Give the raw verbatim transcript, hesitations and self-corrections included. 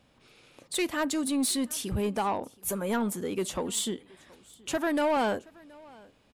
所以他究竟是体会到怎么样子的一个仇视？ Trevor Noah